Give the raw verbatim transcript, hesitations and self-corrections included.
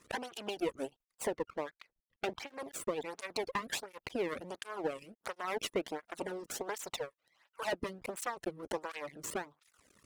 "Coming immediately," said the clerk, and two minutes later there did actually appear in the doorway the large figure of an old solicitor who had been consulting with the lawyer himself.